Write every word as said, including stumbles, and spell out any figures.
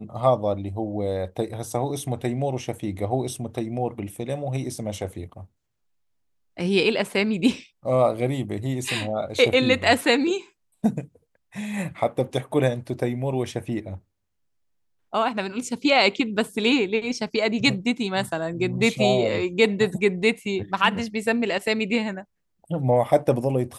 هذا اللي هو تي... هسه هو اسمه تيمور وشفيقة، هو اسمه تيمور بالفيلم وهي اسمها شفيقة. هي ايه الاسامي دي؟ اه غريبة، هي اسمها ايه قلة شفيقة. اسامي. حتى بتحكوا لها انتو تيمور وشفيقة. اه احنا بنقول شفيقة اكيد، بس ليه ليه شفيقة دي جدتي مثلا، مش جدتي، عارف. جدة جدتي، محدش بيسمي الاسامي دي هنا. ما هو حتى بضلوا